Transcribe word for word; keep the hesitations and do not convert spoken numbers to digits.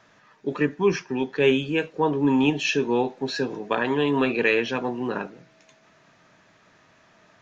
O crepúsculo caía quando o menino chegou com seu rebanho em uma igreja abandonada.